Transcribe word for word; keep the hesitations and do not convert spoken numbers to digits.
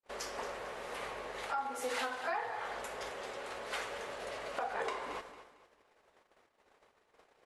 अब इसे ढककर पकाएं।